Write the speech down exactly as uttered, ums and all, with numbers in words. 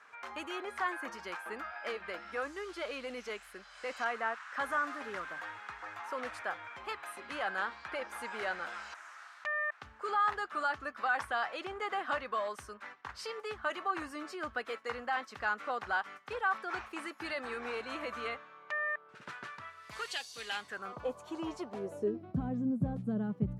Hediyeni sen seçeceksin, evde gönlünce eğleneceksin. Detaylar Kazandı Rio'da. Sonuçta hepsi bir yana, Pepsi bir yana. Kulağında kulaklık varsa elinde de Haribo olsun. Şimdi Haribo yüzüncü yıl paketlerinden çıkan kodla bir haftalık Fizi Premium üyeliği hediye. Koçak Pırlanta'nın etkileyici büyüsü tarzınıza zarafet